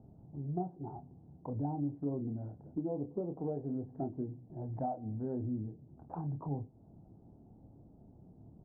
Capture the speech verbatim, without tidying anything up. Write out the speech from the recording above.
We must not go down this road in America. You know, the political record of this country has gotten very heated. It's time to cool